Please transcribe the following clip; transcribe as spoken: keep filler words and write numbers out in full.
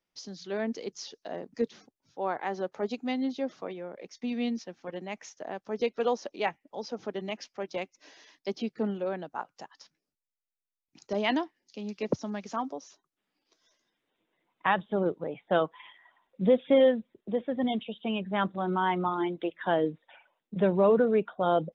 lessons learned. It's uh, good for as a project manager, for your experience and for the next uh, project, but also, yeah, also for the next project that you can learn about that. Diana, can you give some examples? Absolutely. So this is, this is an interesting example in my mind because the Rotary Club